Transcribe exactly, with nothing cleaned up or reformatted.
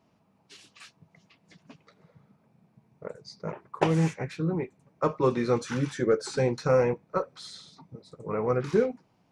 Alright, stop recording. Actually, let me upload these onto YouTube at the same time. Oops, that's not what I wanted to do.